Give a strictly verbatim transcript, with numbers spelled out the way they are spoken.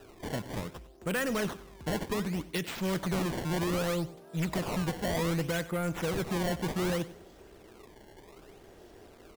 that part. But anyways, that's going to be it for today's video. You can see the fire in the background, so if you like this video,